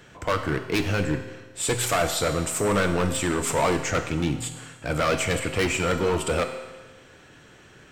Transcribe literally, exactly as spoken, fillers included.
Parker at eight hundred, six five seven, four nine one zero for all your trucking needs. At Valley Transportation, our goal is to help